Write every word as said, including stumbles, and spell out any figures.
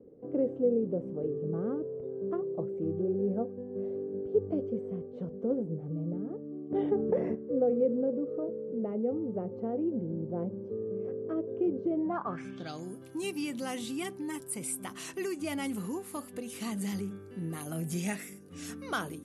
Kreslili do svojich máp a osídlili ho. Pýtate sa, čo to znamená? No jednoducho na ňom začali bývať. A keďže na ostrov neviedla žiadna cesta, ľudia naň v húfoch prichádzali na lodiach. Mali